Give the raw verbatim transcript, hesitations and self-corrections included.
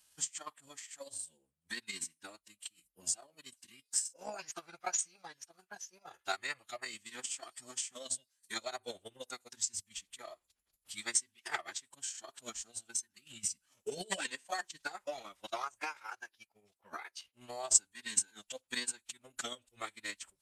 Choque rochoso. Beleza, então eu tenho que usar o Omnitrix. Oh, eles estão vindo pra cima, eles estão vindo pra cima. Tá mesmo? Calma aí, virou choque rochoso. E agora, bom, vamos lutar contra esses bichos aqui, ó. Que vai ser bem... Ah, acho que com o choque rochoso vai ser bem easy. Oh, ele é forte, tá? Bom, eu vou dar umas garradas aqui com, com o Rat. Nossa, beleza. Eu tô preso aqui num campo magnético